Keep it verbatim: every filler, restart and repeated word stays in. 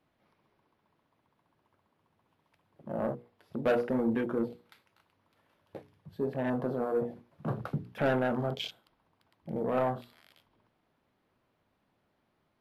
Uh, it's the best thing to do because his hand doesn't really turn that much anywhere else.